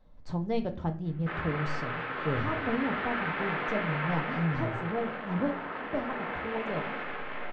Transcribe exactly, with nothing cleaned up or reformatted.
从那个团体里面脱身，他没有办法给你正能量，嗯、他只会你会被他们拖着